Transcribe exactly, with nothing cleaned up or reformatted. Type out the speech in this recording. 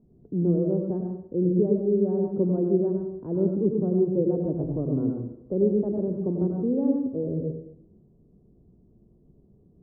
novedosa en que ayuda, como ayuda a los usuarios de la plataforma. ¿Tenéis carpetas compartidas? Eh,